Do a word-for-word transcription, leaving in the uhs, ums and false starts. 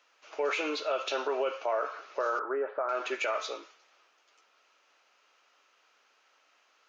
Portions of Timberwood Park were reassigned to Johnson.